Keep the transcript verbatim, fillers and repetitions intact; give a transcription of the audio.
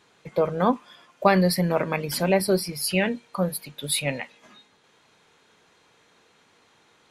Retornó cuando se normalizó la asociación constitucional.